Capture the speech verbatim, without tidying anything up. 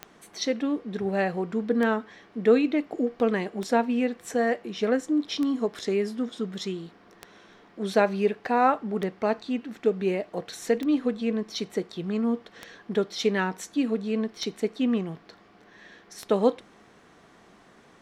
středu druhého dubna dojde k úplné uzavírce železničního přejezdu v Zubří. Uzavírka bude platit v době od sedmi hodin třicet minut do třinácti hodin třicet minut. Z tohoto